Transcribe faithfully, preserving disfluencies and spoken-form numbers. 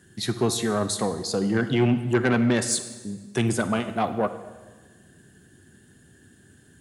too close to your own story. So you're you you're gonna miss things that might not work